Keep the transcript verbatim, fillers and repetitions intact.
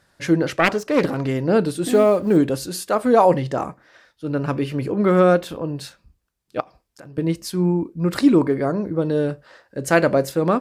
schön erspartes Geld rangehen, ne? Das ist ja, nö, das ist dafür ja auch nicht da. So, und dann habe ich mich umgehört und ja, dann bin ich zu Nutrilo gegangen über eine äh, Zeitarbeitsfirma.